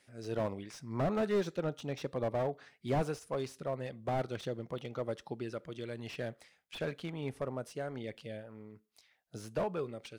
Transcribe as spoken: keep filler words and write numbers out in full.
z Ron Wheels. Mam nadzieję, że ten odcinek się podobał. Ja ze swojej strony bardzo chciałbym podziękować Kubie za podzielenie się wszelkimi informacjami, jakie zdobył na przestrzeni